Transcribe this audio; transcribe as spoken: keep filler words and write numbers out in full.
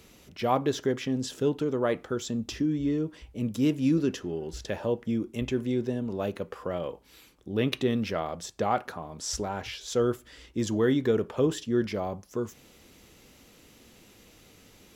Job descriptions filter the right person to you and give you the tools to help you interview them like a pro. LinkedInjobs.com slash surf is where you go to post your job for